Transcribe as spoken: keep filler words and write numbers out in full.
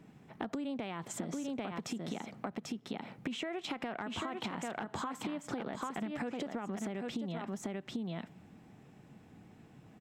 A bleeding diathesis, a bleeding diathesis or petechiae. Be sure to check out our Be podcast, sure out our paucity of platelets, and approach to thrombocytopenia.